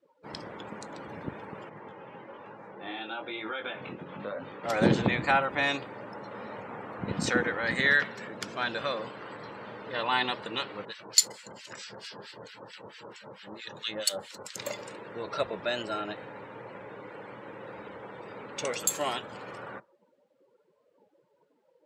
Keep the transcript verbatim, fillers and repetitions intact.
And I'll be right back. Okay. Alright, there's a new cotter pin. Insert it right here. If you can find a hole. You gotta line up the nut with it. Usually uh, do a couple bends on it towards the front.